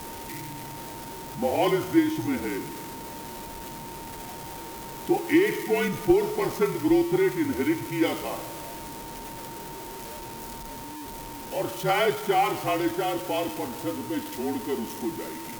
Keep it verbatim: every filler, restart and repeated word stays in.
माहौल इस देश में है, तो आठ पॉइंट चार परसेंट ग्रोथ रेट इनहेरिट किया था और शायद चार साढ़े चार पार परसेंट पे छोड़कर उसको जाएगी।